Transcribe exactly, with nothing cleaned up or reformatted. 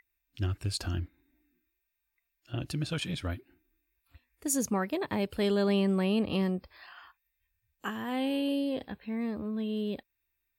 Not this time. Uh, Tim Associate is right. This is Morgan. I play Lillian Lane, and I apparently